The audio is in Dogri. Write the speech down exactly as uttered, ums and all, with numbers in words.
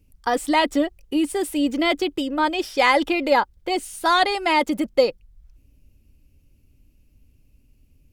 असलै च, इस सीजनै च टीमा ने शैल खेढेआ ते सारे मैच जित्ते।